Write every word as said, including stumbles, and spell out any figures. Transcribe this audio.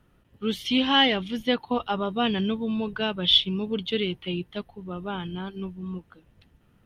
Rusiha yavuze ko ababana n'ubumuga bashima uburyo Leta yita ku babana n'ubumuga.